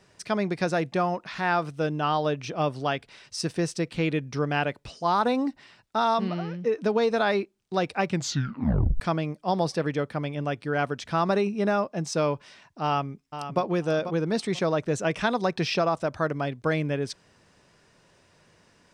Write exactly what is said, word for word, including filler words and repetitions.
It's coming because I don't have the knowledge of like sophisticated dramatic plotting. Um, mm. The way that I like, I can see coming almost every joke coming in like your average comedy, you know? And so, um, um but with a, with a mystery show like this, I kind of like to shut off that part of my brain that is